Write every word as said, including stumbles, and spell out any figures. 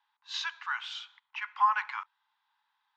Citrus japonica.